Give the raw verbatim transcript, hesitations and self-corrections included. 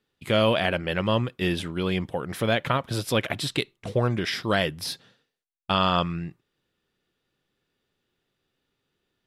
eco at a minimum is really important for that comp, because it's like I just get torn to shreds. Um,